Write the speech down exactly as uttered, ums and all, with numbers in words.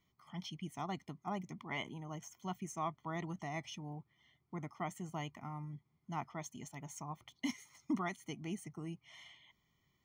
crunchy pizza. I like the I like the bread, you know, like fluffy soft bread with the actual, where the crust is like um not crusty. It's like a soft breadstick basically.